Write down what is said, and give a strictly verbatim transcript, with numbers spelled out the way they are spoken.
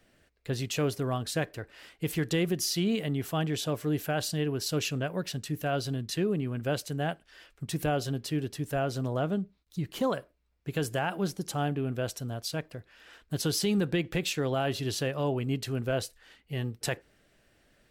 because you chose the wrong sector. If you're David C. and you find yourself really fascinated with social networks in two thousand two and you invest in that from two thousand two to two thousand eleven, you kill it because that was the time to invest in that sector. And so seeing the big picture allows you to say, oh, we need to invest in tech